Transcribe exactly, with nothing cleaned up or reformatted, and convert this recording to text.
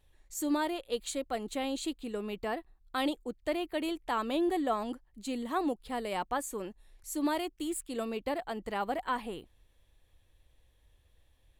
सुमारे एकशे पंच्याऐंशी किलोमीटर आणि उत्तरेकडील तामेंगलाँग जिल्हा मुख्यालयापासून सुमारे तीस किलोमीटर अंतरावर आहे.